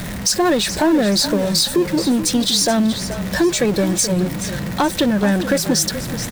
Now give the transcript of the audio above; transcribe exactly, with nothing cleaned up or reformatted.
Scottish primary schools frequently teach some country dancing, often around Christmas time.